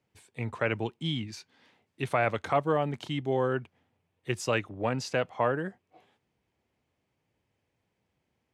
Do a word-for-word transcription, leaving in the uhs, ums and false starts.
incredible ease. If I have a cover on the keyboard, it's like one step harder.